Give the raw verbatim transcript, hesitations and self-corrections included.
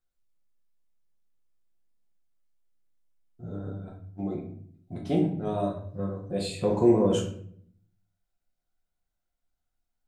م- بكين اه اه ماشي، هونج كونج مشهور.